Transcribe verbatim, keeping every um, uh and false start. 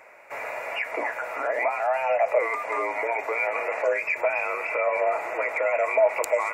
About around a little bit for each band, so uh, we try to multiply.